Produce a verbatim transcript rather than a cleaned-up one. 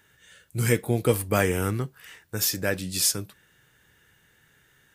no recôncavo baiano, na cidade de Santo